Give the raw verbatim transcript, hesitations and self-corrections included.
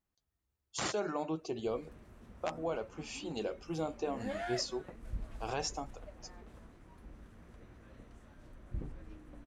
Seul l'endothélium, paroi la plus fine et la plus interne du vaisseau, reste intact.